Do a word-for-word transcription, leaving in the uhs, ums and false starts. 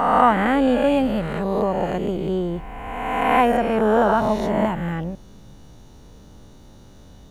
นะนี่ก็ยังเห็นตัวปกติดีใครจะไปรู้หรอว่าเขาคิดแบบนั้น